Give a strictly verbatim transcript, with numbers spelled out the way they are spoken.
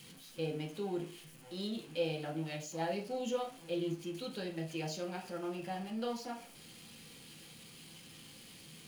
eh, METUR y eh, la Universidad de Cuyo, el Instituto de Investigación Gastronómica de Mendoza,